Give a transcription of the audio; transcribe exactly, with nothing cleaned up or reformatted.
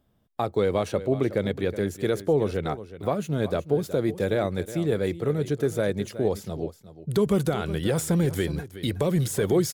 Ako je vaša publika neprijateljski raspoložena, važno je da postavite realne ciljeve i pronađete zajedničku osnovu. Dobar dan, ja sam Edvin i bavim se voice